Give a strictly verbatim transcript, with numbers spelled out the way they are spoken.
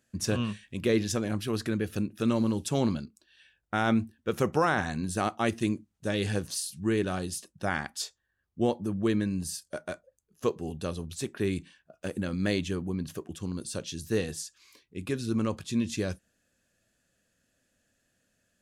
to mm. engage in something I'm sure is going to be a ph- phenomenal tournament. Um, but for brands, I, I think they have realised that what the women's uh, football does, or particularly uh, you know major women's football tournaments such as this, it gives them an opportunity